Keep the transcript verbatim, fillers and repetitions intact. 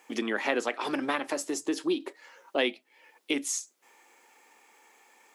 in your head is like, oh, I'm going to manifest this this week. Like it's,